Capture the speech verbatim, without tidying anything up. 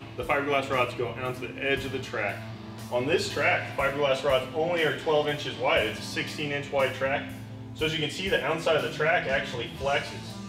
the fiberglass rods go onto the edge of the track. On this track, fiberglass rods only are twelve inches wide. It's a sixteen inch wide track. So as you can see, the outside of the track actually flexes.